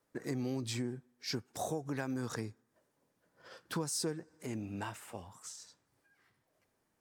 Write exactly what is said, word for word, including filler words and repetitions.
est mon Dieu, je proclamerai. Toi seul es ma force.